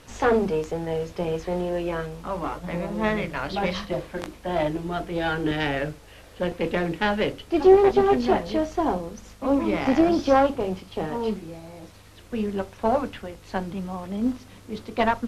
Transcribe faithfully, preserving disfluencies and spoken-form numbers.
Sundays in those days when you were young? Oh, well, they were very nice. Much different then than what they are now. It's like they don't have it. Did you enjoy church yourselves? Oh, yes. Did you enjoy going to church? Oh, yes. We looked forward to it Sunday mornings. We used to get up